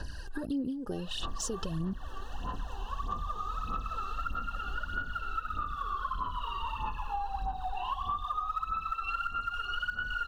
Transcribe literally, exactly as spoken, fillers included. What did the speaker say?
"Aren't you English?" said Dan.